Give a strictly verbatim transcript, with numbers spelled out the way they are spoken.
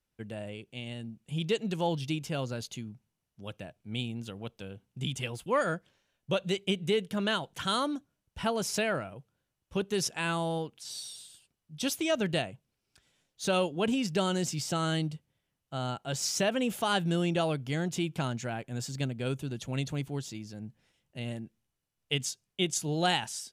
day, and he didn't divulge details as to what that means or what the details were, but th- it did come out. Tom Pelissero put this out just the other day. So what he's done is he signed uh, a seventy-five million dollars guaranteed contract, and this is going to go through the twenty twenty-four season, and it's it's less